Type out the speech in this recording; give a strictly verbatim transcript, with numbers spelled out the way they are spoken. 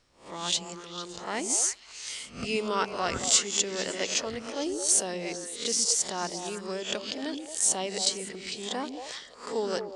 writing in one place. You might like to do it electronically, so just start a new Word document, save it to your computer, call it